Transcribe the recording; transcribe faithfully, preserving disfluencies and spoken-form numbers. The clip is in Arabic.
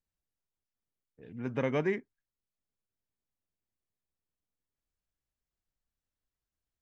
للدرجه دي؟